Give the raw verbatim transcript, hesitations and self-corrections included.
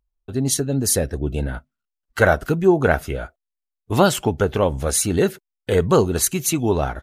деветстотин и седемдесета година. Кратка биография. Васко Петров Василев е български цигулар.